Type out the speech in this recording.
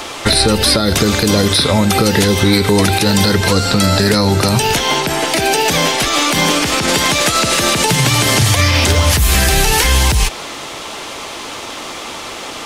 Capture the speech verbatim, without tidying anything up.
सब साइकिल के lights on कर रहे हैं। अभी रोड के अंदर बहुत अंधेरा होगा।